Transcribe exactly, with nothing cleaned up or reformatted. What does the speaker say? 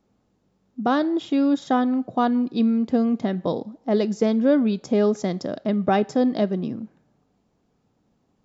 Ban Siew San Kuan Im Tng Temple Alexandra Retail Centre and Brighton Avenue